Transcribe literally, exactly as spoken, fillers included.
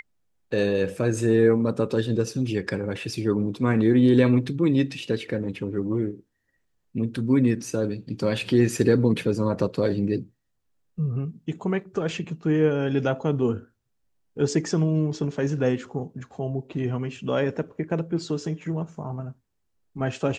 é, fazer uma tatuagem dessa um dia, cara. Eu acho esse jogo muito maneiro e ele é muito bonito esteticamente. É um jogo muito bonito, sabe? Então acho que seria bom de fazer uma tatuagem dele. Uhum. E como é que tu acha que tu ia lidar com a dor? Eu sei que você não, você não faz ideia de, co- de como que realmente dói, até porque cada pessoa sente de uma forma, né? Mas tu acha